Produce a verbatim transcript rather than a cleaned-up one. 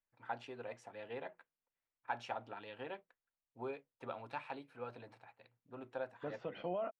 محدش يقدر يعكس عليها غيرك، محدش يعدل عليها غيرك، وتبقى متاحه ليك في الوقت اللي انت تحتاجه. دول الثلاث حاجات. بس الحوار